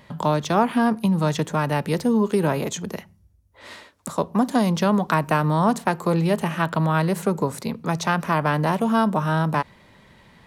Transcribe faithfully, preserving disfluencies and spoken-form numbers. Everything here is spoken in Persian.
قاجار هم این واژه تو ادبیات حقوقی رایج بوده. خب ما تا اینجا مقدمات و کلیات حق مؤلف رو گفتیم و چند پرونده رو هم با هم بر...